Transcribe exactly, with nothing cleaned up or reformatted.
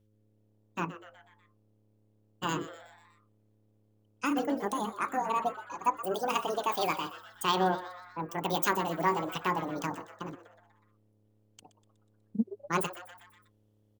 हाँ, हाँ। हाँ, बिल्कुल होता है यार। आपको अगर आप एक मतलब ज़िंदगी में हर तरीके का फ़ेज़ आता है। चाहे वो अ, थोड़ा कभी अच्छा होता है, कभी बुरा होता है, कभी खट्टा होता है, कभी मीठा होता है। है ना? मान सकते हैं।